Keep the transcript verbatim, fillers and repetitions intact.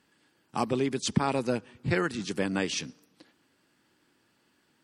I believe it's part of the heritage of our nation.